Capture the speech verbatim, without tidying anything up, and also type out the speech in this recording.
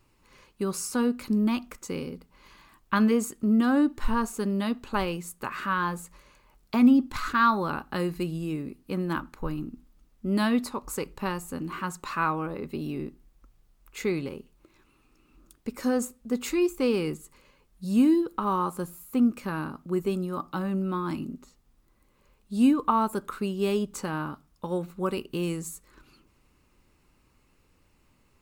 You're so connected. And there's no person, no place that has any power over you in that point. No toxic person has power over you, truly. Because the truth is, you are the thinker within your own mind. You are the creator of what it is